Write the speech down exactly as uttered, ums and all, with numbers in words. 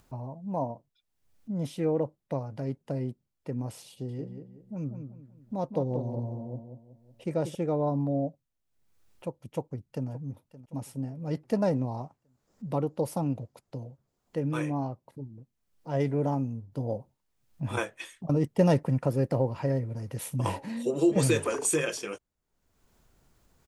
あ、まあ、西ヨーロッパ大体行ってますし、うん。まあ、あと、東側もちょくちょく行ってない、ますね。まあ、行ってないのは、バルト三国とデンはい。マーク、アイルランド、うん、はい。あの、行ってない国数えた方が早いぐらいですね。あ、ほぼほぼ先輩ええ、シェアしてます。